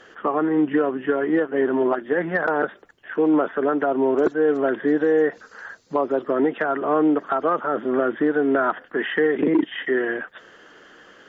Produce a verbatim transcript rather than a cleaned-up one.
فقط این جابجایی غیر موجهی است، چون مثلا در مورد وزیر بازرگانی که الان قرار هست وزیر نفت بشه هیچ